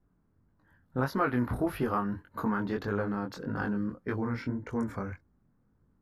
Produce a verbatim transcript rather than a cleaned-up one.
Lass mal den Profi ran, kommandierte Lennart in einem ironischen Tonfall.